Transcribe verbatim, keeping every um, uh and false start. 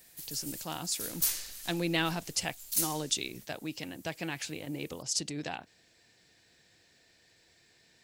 is in the classroom. And we now have the technology that we can, that can actually enable us to do that.